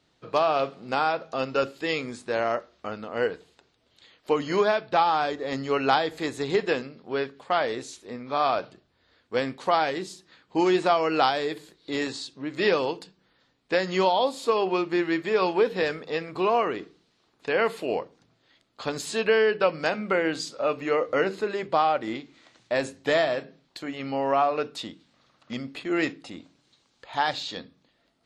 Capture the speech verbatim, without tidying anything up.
above, not on the things that are on earth. For you have died, and your life is hidden with Christ in God. When Christ, who is our life, is revealed, then you also will be revealed with him in glory. Therefore, consider the members of your earthly body as dead to immorality, impurity, passion,